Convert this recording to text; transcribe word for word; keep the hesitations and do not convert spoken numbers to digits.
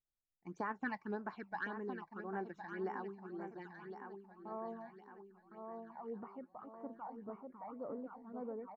انت عارفه انا كمان بحب اعمل المكرونه البشاميل قوي واللازانيا. اه اه وبحب اكتر بقى الباستا، عايزه اقول لك ان انا درست